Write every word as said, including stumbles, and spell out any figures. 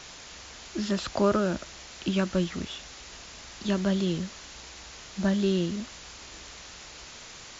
За скорую я боюсь. Я болею. Болею.